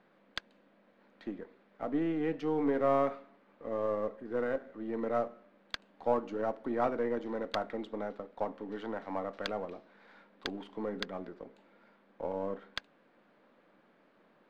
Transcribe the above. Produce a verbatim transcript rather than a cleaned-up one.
ठीक है, अभी ये जो मेरा इधर है, ये मेरा कॉर्ड जो है, आपको याद रहेगा जो मैंने पैटर्न्स बनाया था, कॉर्ड प्रोग्रेशन है हमारा पहला वाला, तो उसको मैं इधर डाल देता हूँ। और